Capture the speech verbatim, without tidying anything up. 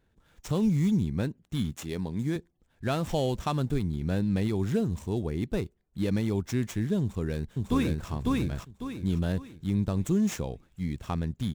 曾与你们缔结盟约，然后他们对你们没有任何违背，也没有支持任何人对抗你们，你们应当遵守与他们缔